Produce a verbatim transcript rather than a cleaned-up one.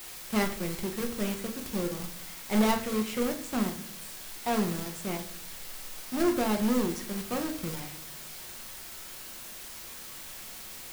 Catherine took her place at the table, and after a short silence, Eleanor said, "No bad news from Fuller tonight."